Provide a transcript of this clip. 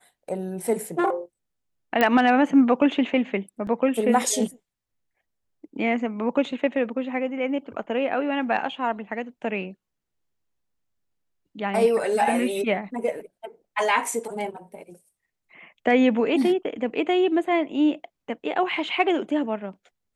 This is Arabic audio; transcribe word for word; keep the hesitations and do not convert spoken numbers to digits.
الفلفل. لا، ما انا مثلا ما باكلش الفلفل، ما في باكلش ال... المحشي. يعني مثلا ما باكلش الفلفل، ما باكلش الحاجات دي لان هي بتبقى طريه قوي، وانا بقشعر بالحاجات الطريه. يعني ايوه، لا بمل يعني فيها. حاجه على العكس تماما تقريبا. طيب وايه تاني؟ طب ايه طيب مثلا ايه؟ طب ايه اوحش حاجه دقتيها بره؟